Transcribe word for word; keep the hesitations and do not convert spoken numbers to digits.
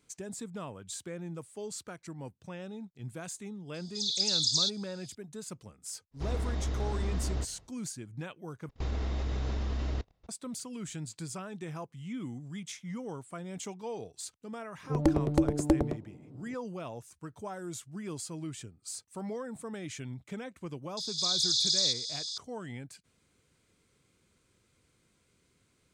Extensive knowledge spanning the full spectrum of planning, investing, lending, and money management disciplines. Leverage Corient's exclusive network of custom solutions designed to help you reach your financial goals, no matter how complex they may be. Real wealth requires real solutions. For more information, connect with a wealth advisor today at Corient.